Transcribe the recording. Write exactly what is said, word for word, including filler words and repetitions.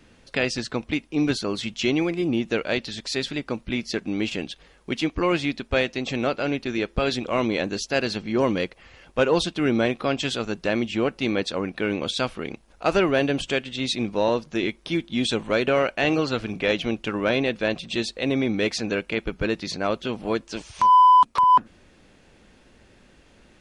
cases complete imbeciles who genuinely need their aid to successfully complete certain missions, which implores you to pay attention not only to the opposing army and the status of your mech, but also to remain conscious of the damage your teammates are incurring or suffering. Other random strategies involve the acute use of radar, angles of engagement, terrain advantages, enemy mechs and their capabilities, and how to avoid the f